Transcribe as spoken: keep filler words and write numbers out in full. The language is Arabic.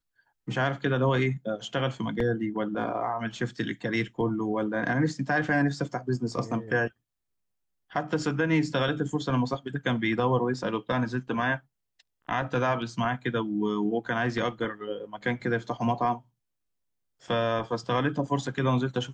مش عارف كده اللي هو ايه، اشتغل في مجالي ولا اعمل شيفت للكارير كله، ولا انا نفسي، انت عارف انا نفسي افتح بيزنس اصلا إيه. بتاعي. حتى صدقني استغلت الفرصه لما صاحبي ده كان بيدور ويسال وبتاع، نزلت معاه، قعدت ادعبس معاه كده، و- وهو كان عايز يأجر مكان كده يفتحوا مطعم. ف... فاستغلتها فرصه كده ونزلت اشوف